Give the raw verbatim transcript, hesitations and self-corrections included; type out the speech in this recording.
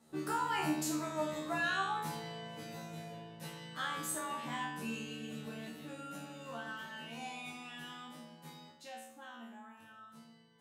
Going to roll around. I'm so happy with who I am. Just clowning around.